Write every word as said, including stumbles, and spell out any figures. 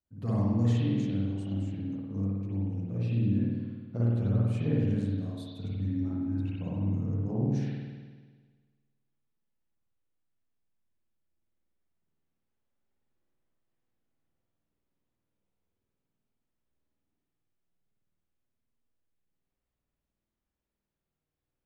Dağın başıymış yani asansör olduğunda. Şimdi her taraf şey rezidanstır bilmem nedir falan böyle olmuş.